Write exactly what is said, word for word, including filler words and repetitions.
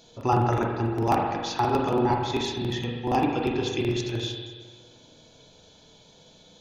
De planta rectangular capçada per un absis semicircular i petites finestres.